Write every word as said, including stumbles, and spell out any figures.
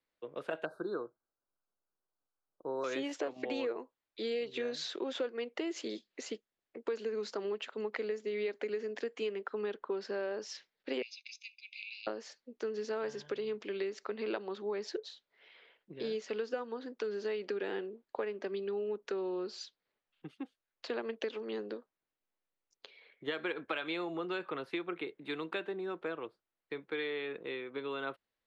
O sea, está frío. O Sí, es está como, frío. Y ya, ellos usualmente sí, sí, pues les gusta mucho, como que les divierte y les entretiene comer cosas frías o que estén congeladas. Entonces a veces, por ah, ejemplo, les congelamos huesos ya. y se los damos, entonces ahí duran cuarenta minutos solamente rumiando. Ya, pero para mí es un mundo desconocido porque yo nunca he tenido perros. Siempre eh, vengo de una